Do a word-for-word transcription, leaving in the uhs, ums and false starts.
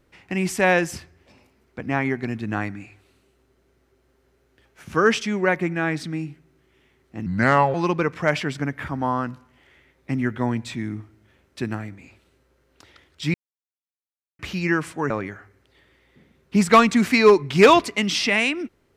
And he says, but now you're going to deny me. First you recognize me, and now a little bit of pressure is going to come on, and you're going to deny me. Jesus, Peter for failure. He's going to feel guilt and shame